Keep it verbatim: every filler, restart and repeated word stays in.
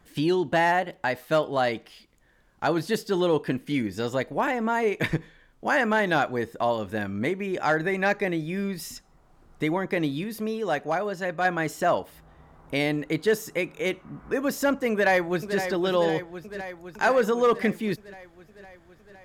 feel bad. I felt like I was just a little confused. I was like, why am I, why am I not with all of them? Maybe, are they not going to use, they weren't going to use me? Like, why was I by myself? And it just, it, it, it was something that I was just a little, I was a little confused.